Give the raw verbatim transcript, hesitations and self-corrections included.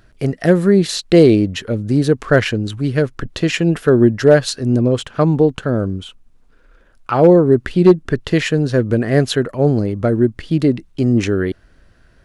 In every stage of these oppressions we have petitioned for redress in the most humble terms. Our repeated petitions have been answered only by repeated injury.